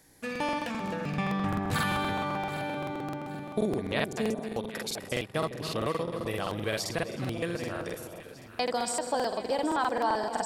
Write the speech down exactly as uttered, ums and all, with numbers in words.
U M H Podcast, el campus sonoro de la Universidad Miguel Hernández. El Consejo de Gobierno ha aprobado